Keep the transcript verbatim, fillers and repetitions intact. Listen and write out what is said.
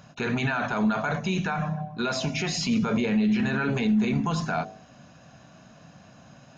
Terminata una partita, la successiva viene generalmente impostata.